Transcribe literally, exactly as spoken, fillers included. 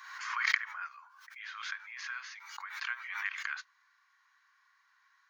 Fue cremado y sus cenizas se encuentran en el castillo.